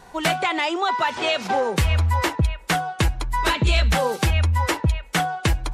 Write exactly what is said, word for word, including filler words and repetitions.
Kuleta na imwe patebo. Patebo.